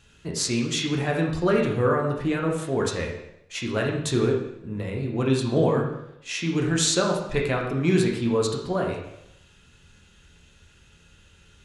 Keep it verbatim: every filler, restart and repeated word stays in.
It seemed she would have him play to her on the pianoforte. She led him to it, nay, what is more, she would herself pick out the music he was to play.